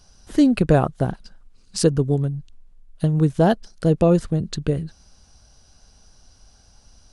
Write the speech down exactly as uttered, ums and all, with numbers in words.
"Think about that," said the woman, and with that they both went to bed.